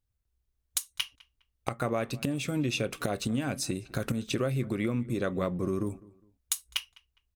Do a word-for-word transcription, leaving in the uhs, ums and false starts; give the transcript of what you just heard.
Akabaati k'enshonda ishatu ka kinyaatsi katungikirwe ahaiguru y'omupiira gwa bururu.